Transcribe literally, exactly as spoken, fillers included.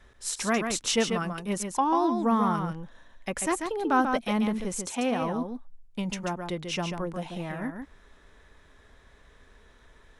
Striped Chipmunk is all wrong, excepting about the end of his tail, interrupted Jumper the Hare.